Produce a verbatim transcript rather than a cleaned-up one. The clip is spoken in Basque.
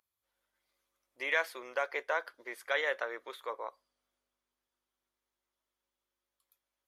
Dira zundaketak Bizkaia eta Gipuzkoako.